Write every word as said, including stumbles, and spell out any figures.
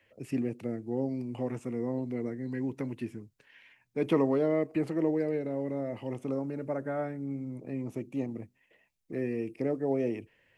Silvestre Dangond, Jorge Celedón, de verdad que me gusta muchísimo. De hecho, lo voy a, pienso que lo voy a ver ahora. Jorge Celedón viene para acá en, en septiembre. Eh, creo que voy a ir.